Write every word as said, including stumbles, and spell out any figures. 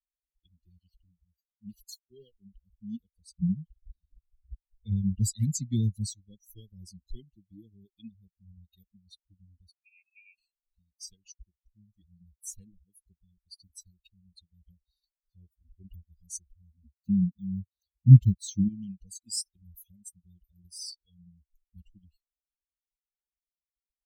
in der Richtung nichts vor und auch nie etwas gemacht. Ähm, das Einzige, was ich überhaupt vorweisen könnte, wäre innerhalb meiner Gärtnerausbildung, dass die Zellstruktur, wie eine Zelle aufgebaut ist, den Zellkern und so weiter, rauf und runter gerasselt haben. D N A, Mutationen, das ist in der Pflanzenwelt alles ähm, natürlich